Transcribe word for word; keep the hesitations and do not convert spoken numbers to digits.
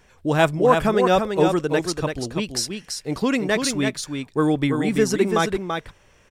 We'll have more, we'll have coming, more up coming up over the next, over the couple, next of couple of weeks, including, including next week, next week where we'll be where revisiting, we'll be revisiting my... my